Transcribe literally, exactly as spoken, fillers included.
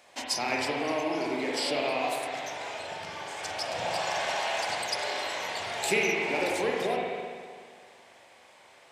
Ties alone, and he gets shut off. King, another three-point.